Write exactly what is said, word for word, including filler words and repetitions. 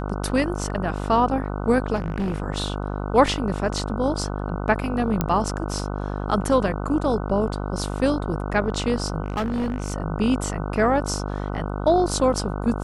The twins and their father work like beavers, washing the vegetables and packing them in baskets until their good old boat was filled with cabbages and onions and beets and carrots and all sorts of good